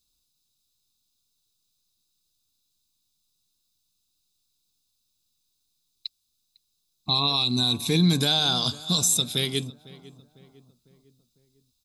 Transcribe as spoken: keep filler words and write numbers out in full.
اه، انا الفيلم ده اثر فيا جدا.